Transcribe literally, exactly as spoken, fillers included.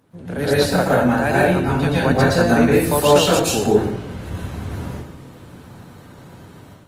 Resta fragmentari amb un llenguatge també força obscur.